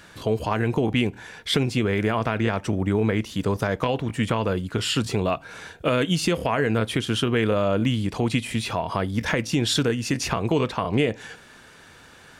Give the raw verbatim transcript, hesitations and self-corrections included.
从华人诟病升级为连澳大利亚主流媒体都在高度聚焦的一个事情了。呃，一些华人呢，确实是为了利益投机取巧哈，仪态尽失的一些抢购的场面。